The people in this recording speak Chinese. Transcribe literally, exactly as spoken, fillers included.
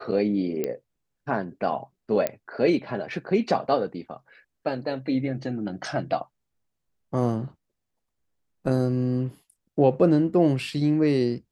可以看到，对，可以看到，是可以找到的地方，但但不一定真的能看到。嗯嗯，我不能动是因为